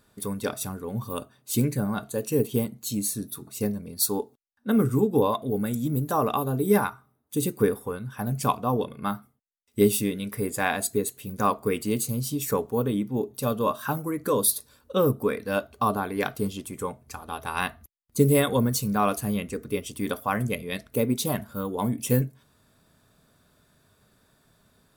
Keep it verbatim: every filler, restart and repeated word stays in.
宗教相融合，形成了在这天祭祀祖先的民俗。那么如果我们移民到了澳大利亚，这些鬼魂还能找到我们吗？也许您可以在 S B S 频道鬼节前夕首播的一部叫做 Hungry Ghost 恶鬼的澳大利亚电视剧中找到答案。今天我们请到了参演这部电视剧的华人演员 Gabby Chan 和王宇琛。